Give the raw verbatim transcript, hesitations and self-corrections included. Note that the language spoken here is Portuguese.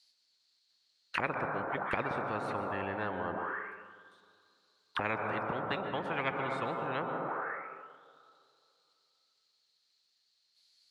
Cara, tá complicada a situação dele, né, mano? Cara, ele tá um tempão sem jogar pelo Santos, né?